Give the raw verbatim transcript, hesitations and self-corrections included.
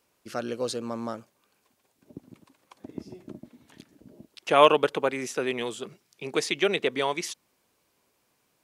di fare le cose man mano. Ciao Roberto Parisi, Stadio News. In questi giorni ti abbiamo visto